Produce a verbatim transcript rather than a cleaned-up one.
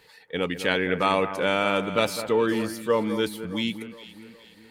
and I'll be chatting about uh, the best stories from this week.